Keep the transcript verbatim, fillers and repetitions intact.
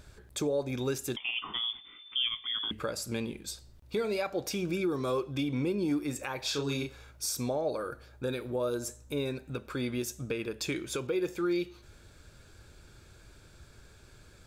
to all the listed press menus. Here on the Apple T V remote, the menu is actually smaller than it was in the previous Beta two. So Beta three,